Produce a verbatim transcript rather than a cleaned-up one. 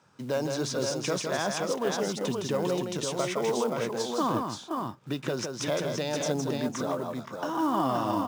then just, just, just ask the listeners to donate to Special Olympics, huh, huh. because Ted Danson would be proud of me.